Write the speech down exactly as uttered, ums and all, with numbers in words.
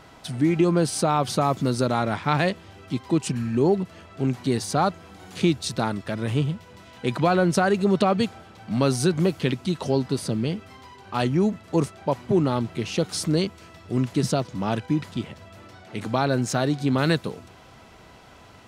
इस वीडियो में साफ साफ नजर आ रहा है कि कुछ लोग उनके साथ खींचतान कर रहे हैं। इकबाल अंसारी के मुताबिक मस्जिद में खिड़की खोलते समय अयूब उर्फ पप्पू नाम के शख्स ने उनके साथ मारपीट की है। इकबाल अंसारी की माने तो